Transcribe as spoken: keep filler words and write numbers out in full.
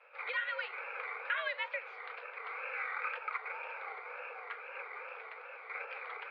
Get out of my way! Out of my way, bastards!